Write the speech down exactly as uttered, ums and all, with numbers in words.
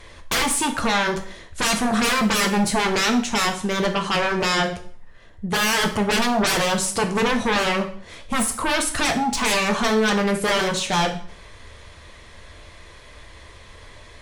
As he called, fell from high above into a long trough made of a hollow log. There at the running water stood little Hoyle. His coarse cotton towel hung on an azalea shrub.